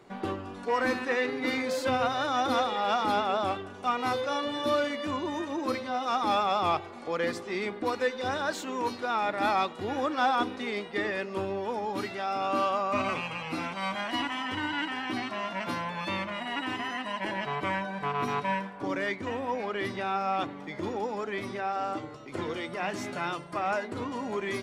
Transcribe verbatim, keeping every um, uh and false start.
Κορετέλησα ανακαλώ γιούρια, χωρες την ποδιά σου καρακούνα απ' την καινούρια. Κορε γιούρια, γιούρια, γιούρια στα παλούρια.